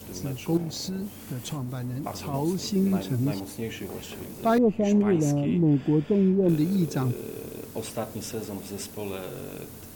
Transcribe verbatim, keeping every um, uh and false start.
子公司的创办人曹兴诚。八月三日呢，美国众议院的议长